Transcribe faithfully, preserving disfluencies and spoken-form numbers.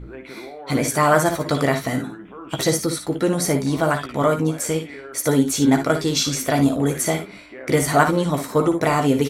Henny stála za fotografem a přes tu skupinu se dívala k porodnici, stojící na protější straně ulice, kde z hlavního vchodu právě